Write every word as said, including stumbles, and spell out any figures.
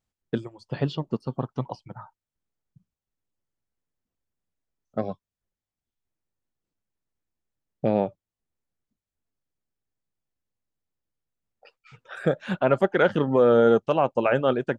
اللي مستحيل شنطة سفرك تنقص منها. اه. اه. انا فاكر اخر ما طلع طلعنا لقيتك